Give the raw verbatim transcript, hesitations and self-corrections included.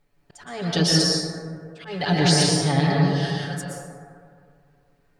time just trying to understand what's